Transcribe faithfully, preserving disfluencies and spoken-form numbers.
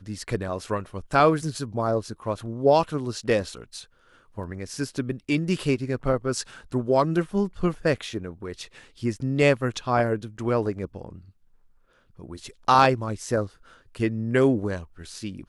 These canals run for thousands of miles across waterless deserts, forming a system and indicating a purpose, the wonderful perfection of which he is never tired of dwelling upon, but which I myself can nowhere perceive.